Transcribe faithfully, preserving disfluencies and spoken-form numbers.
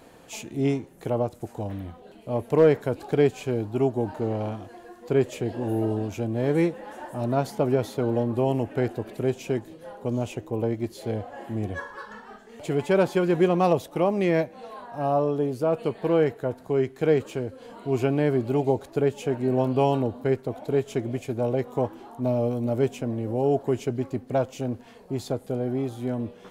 i kravat pukovnije. Projekat kreće drugog trećeg u Ženevi, a nastavlja se u Londonu petog trećeg kod naše kolegice Mire. Znači, večeras je ovdje bilo malo skromnije, ali zato projekat koji kreće u Ženevi drugog trećeg i Londonu petog trećeg bit će daleko na, na većem nivou, koji će biti praćen i sa televizijom